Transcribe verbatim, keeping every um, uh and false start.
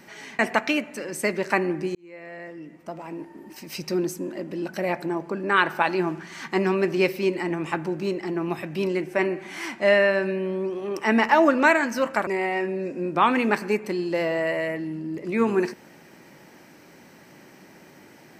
التقيت سابقا ب طبعا في تونس بالقراقنة وكل نعرف عليهم أنهم مضيافين، أنهم حبوبين، أنهم محبين للفن. أما أول مرة نزور قرن بعمري ما خذيت اليوم